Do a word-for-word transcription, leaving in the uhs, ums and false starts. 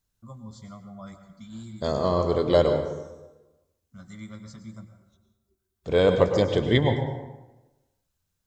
como si no, como a discutir y todo. Ah, pero claro. La típica que se pican. Pero era el partido entre primos.